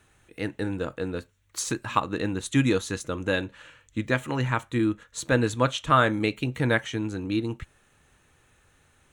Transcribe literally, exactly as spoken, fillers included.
in, in the in the how the in the studio system, then you definitely have to spend as much time making connections and meeting people